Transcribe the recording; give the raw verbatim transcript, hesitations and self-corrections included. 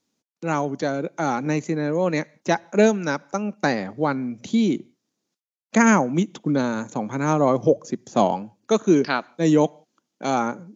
เราจะในซีนาริโอเนี้ยจะเริ่มนับตั้งแต่วันที่เก้ามิถุนายนสองพันห้าร้อยหกสิบสองก็คือนายก